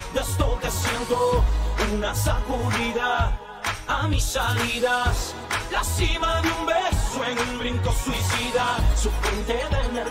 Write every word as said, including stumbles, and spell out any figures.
Ya esto que siento una sacudida a mis salidas, la cima de un beso en un brinco suicida, su fuente de energía.